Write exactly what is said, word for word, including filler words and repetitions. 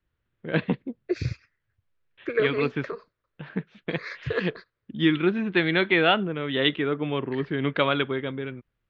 Y el Rossi, se- Flojito. y el Rossi se terminó quedando, ¿no? Y ahí quedó como Rusia y nunca más le puede cambiar.